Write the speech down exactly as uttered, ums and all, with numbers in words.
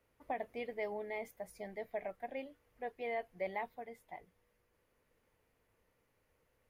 A partir de una estación de ferrocarril propiedad de La Forestal.